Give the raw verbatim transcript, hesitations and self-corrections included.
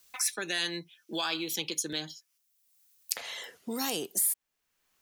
for then why you think it's a myth. Right.